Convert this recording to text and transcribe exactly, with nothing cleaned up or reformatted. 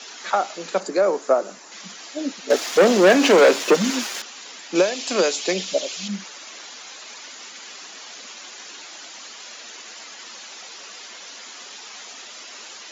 We'd have to go further. Very interesting. Very interesting.